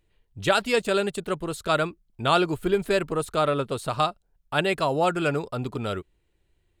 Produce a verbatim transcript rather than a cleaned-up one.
జాతీయ చలనచిత్ర పురస్కారం, నాలుగు ఫిలింఫేర్ పురస్కారాలతో సహా అనేక అవార్డులను అందుకున్నారు.